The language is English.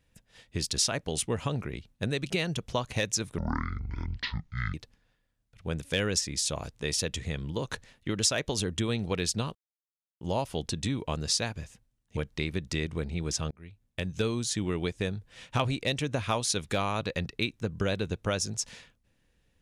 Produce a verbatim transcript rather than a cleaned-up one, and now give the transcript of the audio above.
His disciples were hungry, and they began to pluck heads of grain and to eat. But when the Pharisees saw it, they said to him, "Look, your disciples are doing what is not lawful to do on the Sabbath." What David did when he was hungry, and those who were with him, how he entered the house of God and ate the bread of the presence,